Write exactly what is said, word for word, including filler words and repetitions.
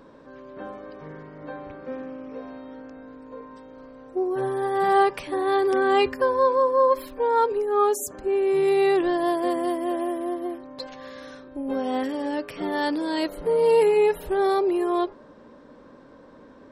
Where can I go from your spirit? Where can I flee from your